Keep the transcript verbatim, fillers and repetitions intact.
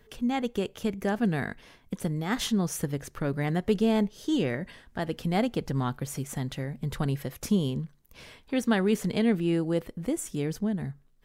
Connecticut Kid Governor. It's a national civics program that began here by the Connecticut Democracy Center in twenty fifteen. Here's my recent interview with this year's winner.